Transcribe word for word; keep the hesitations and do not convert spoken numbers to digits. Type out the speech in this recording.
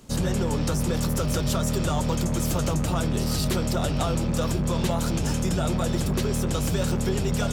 Nenne und das mehr trifft als dein Scheißgelaber, du bist verdammt peinlich. Ich könnte ein Album darüber machen, wie langweilig du bist und das wäre weniger